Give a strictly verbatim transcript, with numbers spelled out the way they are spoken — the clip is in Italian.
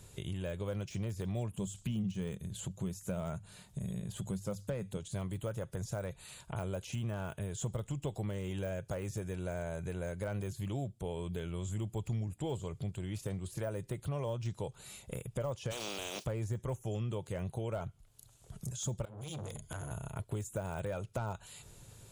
Il governo cinese molto spinge su questa eh, su questo aspetto. Ci siamo abituati a pensare alla Cina eh, soprattutto come il paese del, del grande sviluppo, dello sviluppo tumultuoso dal punto di vista industriale e tecnologico, eh, però c'è un paese profondo che ancora sopravvive a, a questa realtà